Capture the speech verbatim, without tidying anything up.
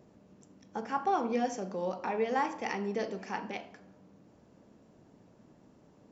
a couple of years ago I realised that I needed to cut back